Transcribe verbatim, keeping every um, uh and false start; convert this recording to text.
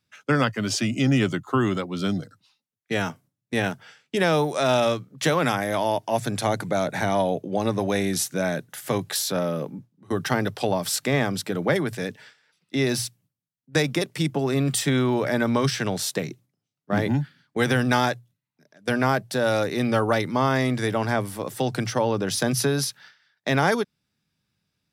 they're not going to see any of the crew that was in there. Yeah, yeah. You know, uh, Joe and I all, often talk about how one of the ways that folks uh, who are trying to pull off scams get away with it is they get people into an emotional state, right? Mm-hmm. Where they're not they're not uh, in their right mind. They don't have full control of their senses. And I would